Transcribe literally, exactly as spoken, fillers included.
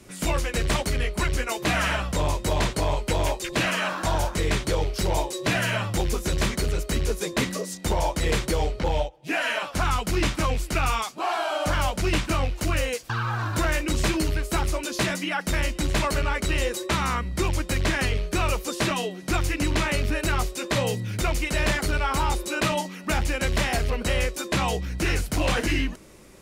Swerving and talking and gripping on pound. Bump, bump, bump, bump. Yeah. All in your trunk. Yeah. Whoopers and tweakers and speakers and kickers. Crawl in your ball. Yeah. How we don't stop. Whoa. How we don't quit. Ah. Brand new shoes and socks on the Chevy. I came through swerving like this. I'm good with the game. Gutter for show. Ducking you lanes and obstacles. Don't get that ass in a hospital. Wrapped in a cast from head to toe. This boy, he